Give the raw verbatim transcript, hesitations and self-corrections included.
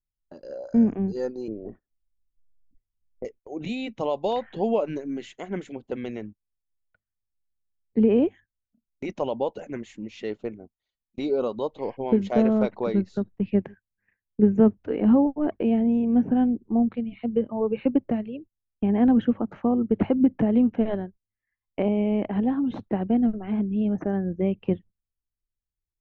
إمم، إمم. يعني وليه طلبات هو ن مش إحنا مش مهتمين. ليه إيه؟ ليه طلبات إحنا مش مش شايفينها، ليه إيرادات هو هو مش عارفها بالضبط، كويس. بالضبط كده. بالضبط. هو يعني مثلًا ممكن يحب هو بيحب التعليم، يعني أنا باشوف أطفال بتحب التعليم فعلًا، آآ أهلها مش تعبانة معاها إن هي مثلًا تذاكر،